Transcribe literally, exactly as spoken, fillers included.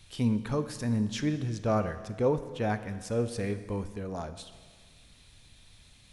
King coaxed and entreated his daughter to go with Jack and so save both their lives.